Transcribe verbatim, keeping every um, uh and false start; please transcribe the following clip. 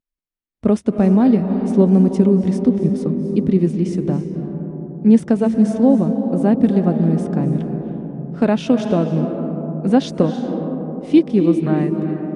Просто поймали, словно матерую преступницу, и привезли сюда. Не сказав ни слова, заперли в одной из камер. Хорошо, что одну. За что? Фиг его знает.